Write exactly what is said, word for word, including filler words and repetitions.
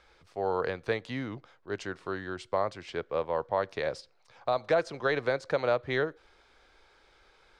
for, and thank you, Richard, for your sponsorship of our podcast. Um, got some great events coming up here.